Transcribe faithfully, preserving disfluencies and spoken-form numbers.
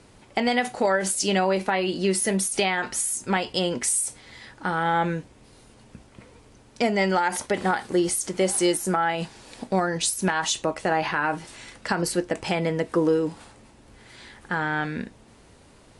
And then of course, you know, if I use some stamps, my inks, um, and then last but not least, this is my orange Smash book that I have. Comes with the pen and the glue. Um,